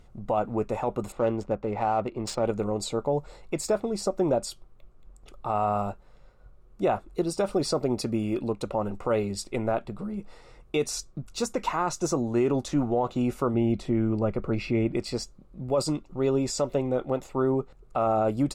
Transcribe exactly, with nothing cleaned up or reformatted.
but with the help of the friends that they have inside of their own circle, it's definitely something that's, uh, yeah, it is definitely something to be looked upon and praised in that degree. It's just the cast is a little too wonky for me to, like, appreciate. It just wasn't really something that went through. Uh, Yuta